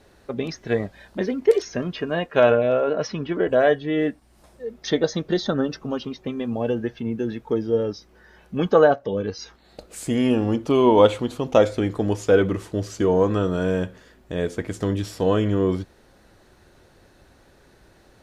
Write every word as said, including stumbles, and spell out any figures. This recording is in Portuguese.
Fica bem estranho. Mas é interessante, né, cara? Assim, de verdade, chega a ser impressionante como a gente tem memórias definidas de coisas muito aleatórias. Sim, muito, eu acho muito fantástico também como o cérebro funciona, né? É, essa questão de sonhos,